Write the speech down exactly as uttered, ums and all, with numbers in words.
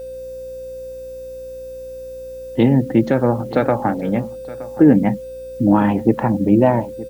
Thế thì cho tao cho tao hỏi mày nhé, tức là nhé, ngoài cái thằng đấy ra